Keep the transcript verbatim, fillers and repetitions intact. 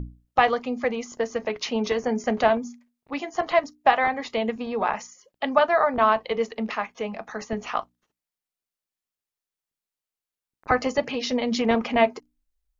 By looking for these specific changes and symptoms, we can sometimes better understand a V U S and whether or not it is impacting a person's health. Participation in Genome Connect